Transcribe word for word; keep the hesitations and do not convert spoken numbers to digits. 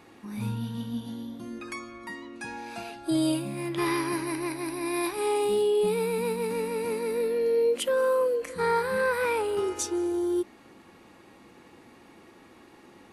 夜来园中开尽